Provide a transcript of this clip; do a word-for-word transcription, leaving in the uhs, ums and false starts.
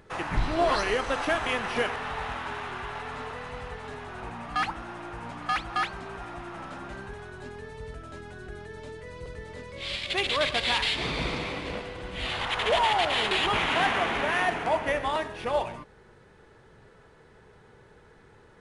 Glory of the championship. Vigorous attack. Whoa! Looks like a bad Pokemon choice.